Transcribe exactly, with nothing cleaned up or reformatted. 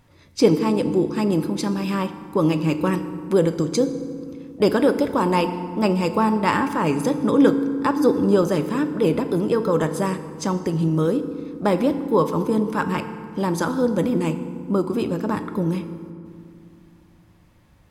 Triển khai nhiệm vụ hai nghìn không trăm hai mươi hai của ngành hải quan vừa được tổ chức. Để có được kết quả này, ngành hải quan đã phải rất nỗ lực áp dụng nhiều giải pháp để đáp ứng yêu cầu đặt ra trong tình hình mới. Bài viết của phóng viên Phạm Hạnh làm rõ hơn vấn đề này. Mời quý vị và các bạn cùng nghe.